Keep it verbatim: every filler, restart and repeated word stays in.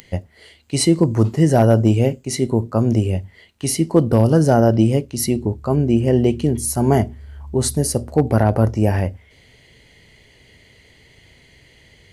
है, किसी को बुद्धि ज़्यादा दी है, किसी को कम दी है, किसी को दौलत ज़्यादा दी है, किसी को कम दी है, लेकिन समय उसने सबको बराबर दिया है।